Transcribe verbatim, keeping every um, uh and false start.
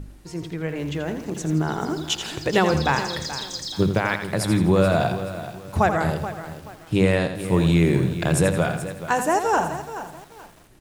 We seem to be really enjoying. Thanks so much. But now we're back. We're back as we were. Quite right. Here for you, as ever. As ever.